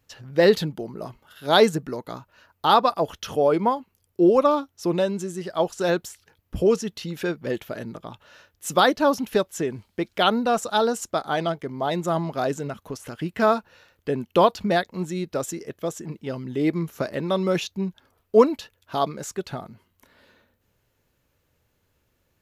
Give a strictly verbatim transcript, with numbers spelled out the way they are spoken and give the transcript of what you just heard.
Weltenbummler, Reiseblogger, aber auch Träumer oder, so nennen sie sich auch selbst, positive Weltveränderer. zweitausendvierzehn begann das alles bei einer gemeinsamen Reise nach Costa Rica, denn dort merkten sie, dass sie etwas in ihrem Leben verändern möchten und haben es getan.